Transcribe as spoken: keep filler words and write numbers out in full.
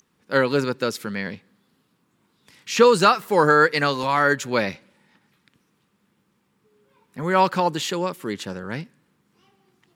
or Elizabeth does for Mary. Shows up for her in a large way. And we're all called to show up for each other, right?